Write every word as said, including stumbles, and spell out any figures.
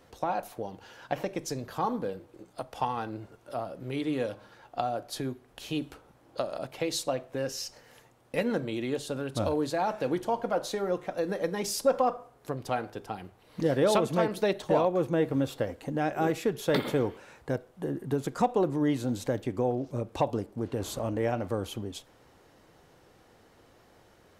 platform. I think it's incumbent upon uh, media uh, to keep a, a case like this in the media so that it's right. always out there. We talk about serial, and they, and they slip up from time to time. Yeah, they always Sometimes make, they talk. They always make a mistake. And I, I should say, too, that uh, there's a couple of reasons that you go uh, public with this on the anniversaries.